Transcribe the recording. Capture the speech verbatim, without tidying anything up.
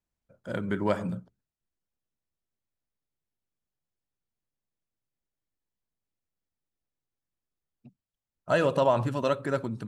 آه، بالوحدة. ايوه طبعا، في فترات كده كنت